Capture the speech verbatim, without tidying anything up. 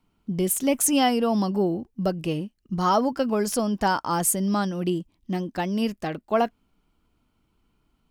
Dyslexia ಇರೋ ಮಗು ಬಗ್ಗೆ ಭಾವುಕಗೊಳ್ಸೋಂಥ ಆ ಸಿನ್ಮಾ ನೋಡಿ ನಂಗ್ ಕಣ್ಣೀರ್ ತಡ್ಕೊಳಕ್ಕಾಗ್ತಿಲ್ಲ.